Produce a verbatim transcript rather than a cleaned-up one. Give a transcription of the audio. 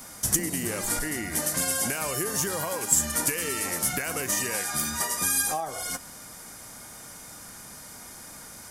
D D F P. Now here's your host, Dave Dameshek. All right.